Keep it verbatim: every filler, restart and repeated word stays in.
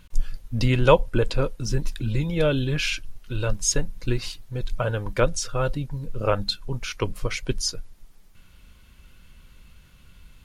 Die Laubblätter sind linealisch-lanzettlich mit einem ganzrandigen Rand und stumpfer Spitze.